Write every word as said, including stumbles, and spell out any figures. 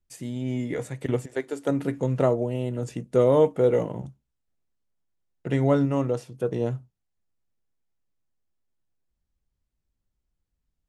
Sí, o sea, que los efectos están recontra buenos y todo, pero, pero igual no lo aceptaría.